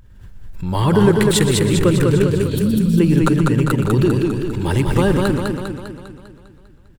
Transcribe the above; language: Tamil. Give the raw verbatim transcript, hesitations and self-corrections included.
மாடுலர் கிச்சனை ரெடி பண்றதுல இருக்குன்னு நினைக்கும் போது மலைப்பா இருக்கு.